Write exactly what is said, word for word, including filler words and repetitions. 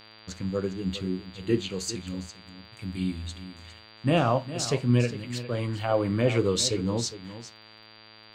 is converted into a digital signal that can be used. Now, let's take a minute and explain how we measure those signals